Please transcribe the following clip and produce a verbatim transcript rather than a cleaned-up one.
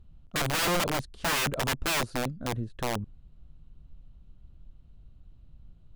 of one that was cured of a palsy at his tomb.